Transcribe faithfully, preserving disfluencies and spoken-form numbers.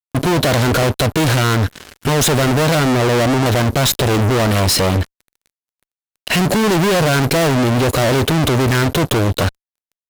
puutarhan kautta pihaan, nousevan verannalle ja menevän pastorin huoneeseen. Hän kuuli vieraan käynnin, joka oli tuntuvinaan tutulta.